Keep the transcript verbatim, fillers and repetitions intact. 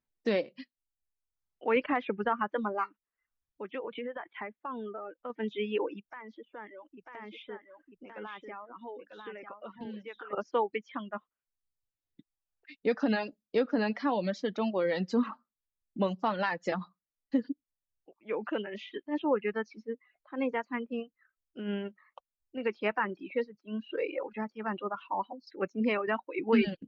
对，我一开始不知道它这么辣，我就我其实在才放了二分之一，我一半是蒜蓉，一半是那个辣椒，然后我吃了一个，然后我直接咳嗽被呛到。有可能有可能看我们是中国人就猛放辣椒。有可能是，但是我觉得其实他那家餐厅，嗯，那个铁板的确是精髓耶，我觉得他铁板做的好好吃，我今天有在回味。嗯，